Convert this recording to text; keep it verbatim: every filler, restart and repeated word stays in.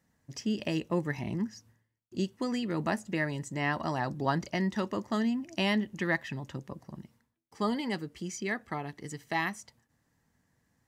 T A overhangs, equally robust variants now allow blunt end topo cloning and directional topo cloning. Cloning of a P C R product is a fast,